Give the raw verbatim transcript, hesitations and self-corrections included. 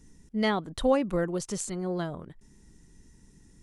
Now the toy bird was to sing alone.